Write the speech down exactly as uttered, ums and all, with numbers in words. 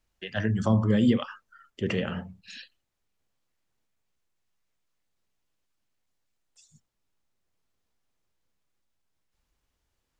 但是女方不愿意嘛，就这样。